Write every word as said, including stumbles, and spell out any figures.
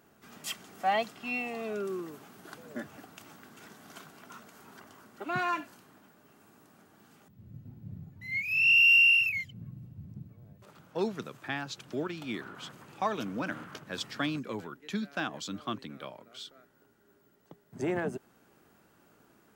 Thank you. Come on. Over the past forty years, Harlan Winter has trained over two thousand hunting dogs. Dina's